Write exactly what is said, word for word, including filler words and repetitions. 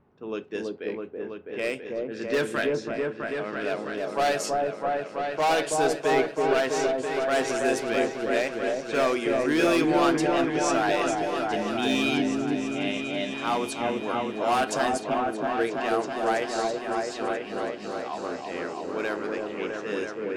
to look this look, big. Look, look, okay? okay? There's a difference. There's a difference. Remember that word. Price, product's this big, price, price is this big. Okay? So you really want to emphasize the need and, and how it's going to work. A lot of times people will break down price or whatever the case is.